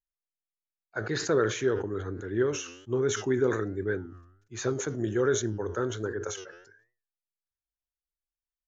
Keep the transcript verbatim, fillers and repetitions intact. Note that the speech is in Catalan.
Aquesta versió, com les anteriors, no descuida el rendiment, i s'han fet millores importants en aquest aspecte.